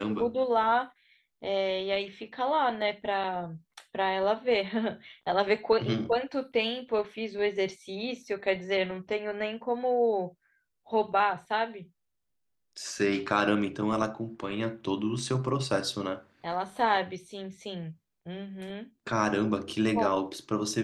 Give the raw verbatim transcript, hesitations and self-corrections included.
tudo lá, é, e aí fica lá, né, para para ela ver. Ela vê qu- em Uhum. quanto tempo eu fiz o exercício, quer dizer, não tenho nem como roubar, sabe? Sei, caramba, então ela acompanha todo o seu processo, né? Ela sabe, sim, sim. Uhum. Caramba, que Bom, legal. Pra você